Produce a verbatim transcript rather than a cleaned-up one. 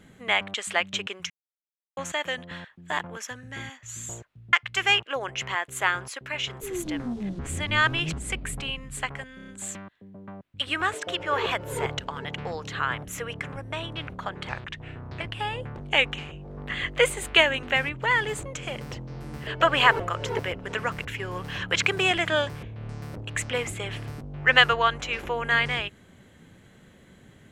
Neck just like chicken two four seven. That was a mess. Activate launchpad sound suppression system. Tsunami sixteen seconds. You must keep your headset on at all times so we can remain in contact. Okay? Okay. This is going very well, isn't it? But we haven't got to the bit with the rocket fuel, which can be a little explosive. Remember one two four nine eight?